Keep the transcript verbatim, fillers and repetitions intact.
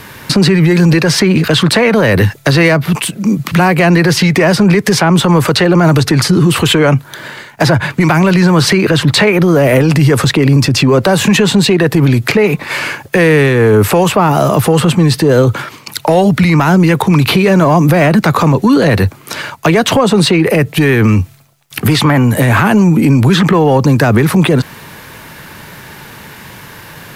sådan set i virkeligheden lidt at se resultatet af det. Altså, jeg plejer gerne lidt at sige, det er sådan lidt det samme som at fortælle, at man har bestilt tid hos frisøren. Altså, vi mangler ligesom at se resultatet af alle de her forskellige initiativer. Der synes jeg sådan set, at det vil klæde øh, Forsvaret og Forsvarsministeriet og blive meget mere kommunikerende om, hvad er det, der kommer ud af det. Og jeg tror sådan set, at øh, hvis man øh, har en, en whistleblower-ordning, der er velfungerende,